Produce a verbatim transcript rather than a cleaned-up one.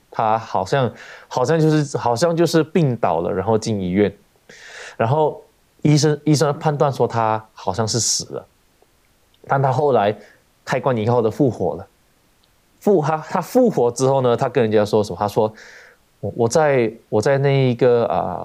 他好像好像就是好像就是病倒了，然后进医院，然后医生医生判断说他好像是死了，但他后来开棺以后的复活了。复他他复活之后呢，他跟人家说什么？他说我我在我在那一个啊、